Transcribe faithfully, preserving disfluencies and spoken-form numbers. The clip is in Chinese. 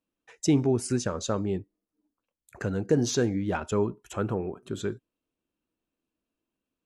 进步思想上面可能更胜于亚洲传统，就是